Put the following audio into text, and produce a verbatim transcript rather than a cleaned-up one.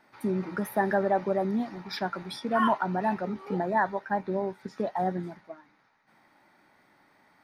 ugasanga biragoranye gushaka gushyiramo amarangamutima yabo kandi wowe ufite ay'Abanyarwanda